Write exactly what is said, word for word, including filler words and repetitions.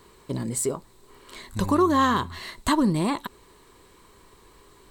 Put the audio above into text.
なんですよ。ところが多分ね